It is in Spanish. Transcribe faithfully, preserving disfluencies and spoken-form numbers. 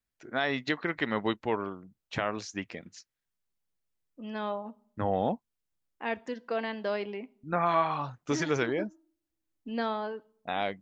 Ay, yo creo que me voy por Charles Dickens. No, No, Arthur Conan Doyle. no, ¿tú sí lo sabías? No, Ah,